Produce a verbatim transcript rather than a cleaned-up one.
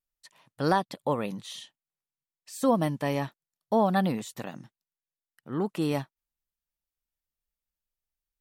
Blood Orange. Suomentaja Oona Nyström. Lukija